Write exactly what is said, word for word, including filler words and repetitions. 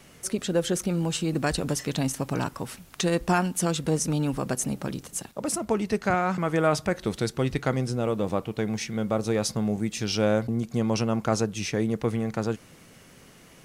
Przede wszystkim musi dbać o bezpieczeństwo Polaków. Czy pan coś by zmienił w obecnej polityce? Obecna polityka ma wiele aspektów. To jest polityka międzynarodowa. Tutaj musimy bardzo jasno mówić, że nikt nie może nam kazać dzisiaj, nie powinien kazać